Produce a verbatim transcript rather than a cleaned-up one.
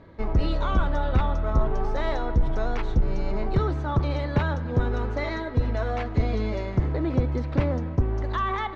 We on a long road to self-destruction. You was so in love, you weren't gonna tell me nothing. Let me get this clear.